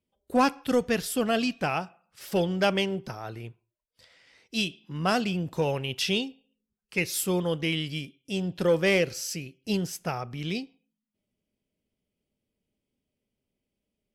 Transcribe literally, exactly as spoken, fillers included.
Quattro personalità fondamentali. I malinconici, che sono degli introversi instabili,